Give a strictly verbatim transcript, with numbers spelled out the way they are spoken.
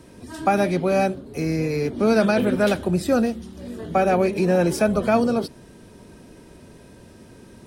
para que puedan eh, programar, ¿verdad?, las comisiones para ir analizando cada una de las